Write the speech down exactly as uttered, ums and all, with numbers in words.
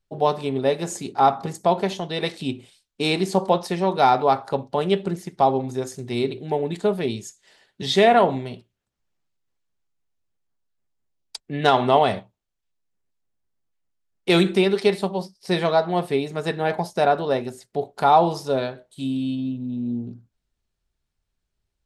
o Board Game Legacy, a principal questão dele é que ele só pode ser jogado, a campanha principal, vamos dizer assim, dele, uma única vez. Geralmente. Não, não é. Eu entendo que ele só pode ser jogado uma vez, mas ele não é considerado Legacy, por causa que